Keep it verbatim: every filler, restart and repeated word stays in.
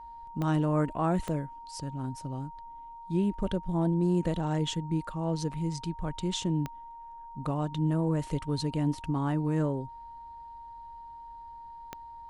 My lord Arthur, said Launcelot, ye put upon me that I should be cause of his departition. God knoweth it was against my will.